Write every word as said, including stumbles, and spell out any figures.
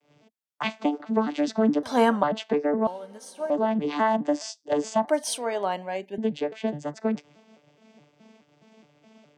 I think Roger's going to play a much bigger role in this storyline. We had this a separate storyline, right, with the Egyptians. That's going to